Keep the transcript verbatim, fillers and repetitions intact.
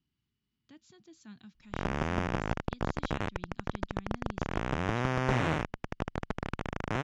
That's not the sound of casual, it's the shattering of the journalistic.